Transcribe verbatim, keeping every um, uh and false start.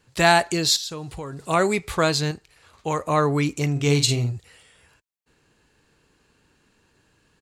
That is so important. Are we present or are we engaging?